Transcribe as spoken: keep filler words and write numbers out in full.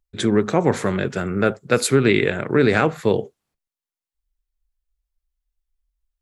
to recover from it, and that that's really uh, really helpful.